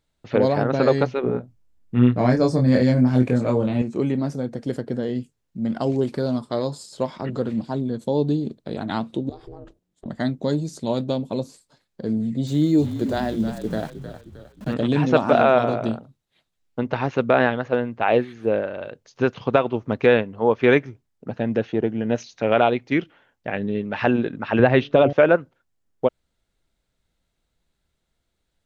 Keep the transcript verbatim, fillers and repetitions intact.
فاهم؟ هو يعني الواحد مثلا بقى لو ايه، كسب. لو عايز اصلا ي- يعمل محل كده من الاول، يعني تقول لي مثلا التكلفه كده ايه من اول كده؟ انا خلاص راح اجر المحل فاضي يعني على الطوب الاحمر في مكان كويس لغايه بقى ما خلاص الدي جي بتاع الافتتاح. مم. انت فكلمني حسب بقى عن الحوارات دي. بقى انت حسب بقى يعني مثلا انت عايز آه، تدخل تاخده في مكان هو فيه رجل، المكان ده فيه رجل ناس شغاله عليه كتير، يعني المحل المحل ده هيشتغل فعلا.